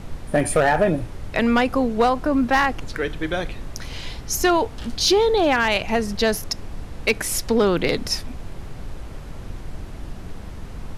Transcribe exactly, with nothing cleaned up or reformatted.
Thanks for having me. And Michael, welcome back. It's great to be back. So, Gen A I has just exploded.